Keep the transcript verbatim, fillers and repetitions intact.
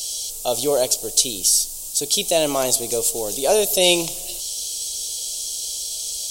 of your expertise. So keep that in mind as we go forward. The other thing